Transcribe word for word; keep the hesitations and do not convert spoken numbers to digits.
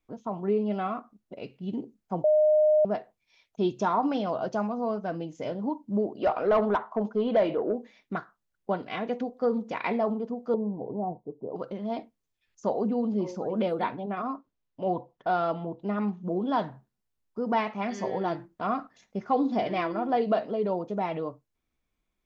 cái phòng riêng cho nó để kín phòng như vậy. Thì chó mèo ở trong đó thôi, và mình sẽ hút bụi, dọn lông, lọc không khí đầy đủ, mặc quần áo cho thú cưng, trải lông cho thú cưng mỗi ngày, kiểu kiểu vậy thế. Sổ giun thì sổ đều đặn cho nó một uh, một năm bốn lần, cứ ba tháng sổ lần đó, thì không thể nào nó lây bệnh lây đồ cho bà được.